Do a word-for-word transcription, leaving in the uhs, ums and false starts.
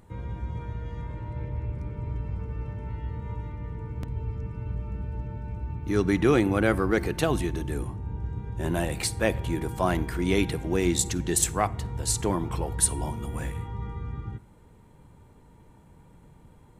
You'll be doing whatever Rika tells you to do, and I expect you to find creative ways to disrupt the Stormcloaks along the way.